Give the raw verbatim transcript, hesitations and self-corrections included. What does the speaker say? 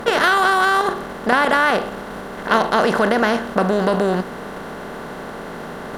เอาเอาเอาได้ได้เอาเอาอีกคนได้ไหมบาบูมบาบูม